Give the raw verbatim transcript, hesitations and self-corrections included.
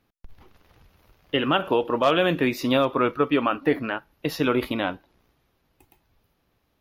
El marco, probablemente diseñado por el propio Mantegna, es el original.